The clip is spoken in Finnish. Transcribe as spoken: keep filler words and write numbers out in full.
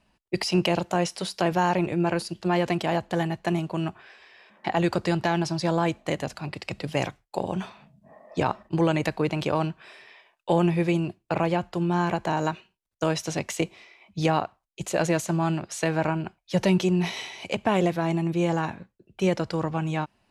yksinkertaistus tai väärinymmärrys, mutta mä jotenkin ajattelen, että niin kun älykoti on täynnä sellaisia laitteita, jotka on kytketty verkkoon. Ja mulla niitä kuitenkin on, on hyvin rajattu määrä täällä toistaiseksi. Ja itse asiassa mä oon sen verran jotenkin epäileväinen vielä tietoturvan ja